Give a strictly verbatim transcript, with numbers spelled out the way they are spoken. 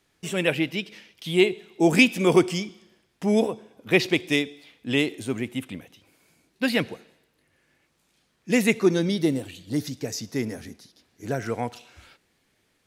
transition énergétique qui est au rythme requis pour respecter les objectifs climatiques. Deuxième point, les économies d'énergie, l'efficacité énergétique. Et là, je rentre